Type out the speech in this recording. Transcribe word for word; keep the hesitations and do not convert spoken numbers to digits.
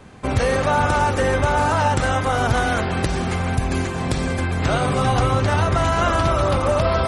देवा देवा नमः नमः नमः